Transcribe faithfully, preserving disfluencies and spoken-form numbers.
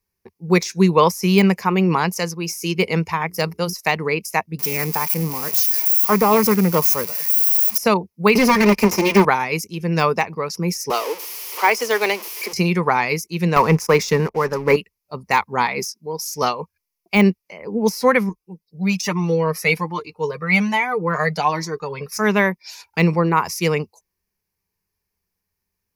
which we will see in the coming months as we see the impact of those Fed rates that began back in March, our dollars are going to go further. So wages are going to continue to rise, even though that growth may slow. Prices are going to continue to rise, even though inflation or the rate of that rise will slow. And we'll sort of reach a more favorable equilibrium there where our dollars are going further and we're not feeling